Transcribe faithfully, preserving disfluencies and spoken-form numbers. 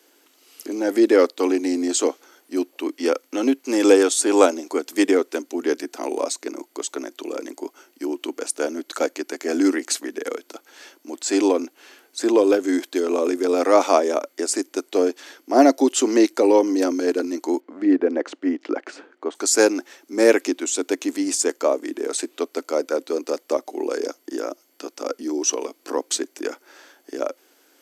nämä videot oli niin iso juttu. Ja no nyt niillä ei ole sillä niin kuin, että videoiden budjetithan on laskenut, koska ne tulee niin kuin YouTubesta ja nyt kaikki tekee lyrics-videoita. Mutta silloin, silloin levyyhtiöillä oli vielä rahaa ja, ja sitten toi, mä aina kutsun Miikka Lommia meidän niin kuin viidenneksi Beatleksi, koska sen merkitys, se teki viisi sekaa video, sitten totta kai täytyy antaa Takulle ja, ja tota, Juusolle propsit ja, ja